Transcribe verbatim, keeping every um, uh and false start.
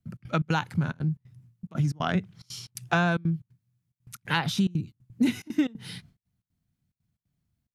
a black man, but he's white. Um, actually,